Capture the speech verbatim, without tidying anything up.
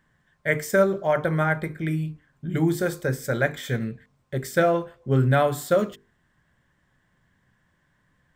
Excel automatically loses the selection. Excel will now search